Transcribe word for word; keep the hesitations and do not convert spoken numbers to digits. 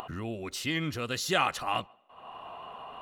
入侵者的下场。